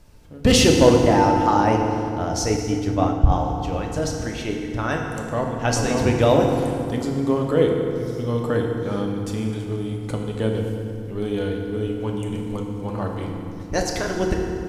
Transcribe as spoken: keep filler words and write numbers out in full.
Bishop O'Dowd, hi. Uh, safety Javon Powell joins us. Appreciate your time. No problem. How's no things problem. been going? Things have been going great. Things have been going great. Um, the team is really coming together. Really, uh, really one unit, one one heartbeat. That's kind of what the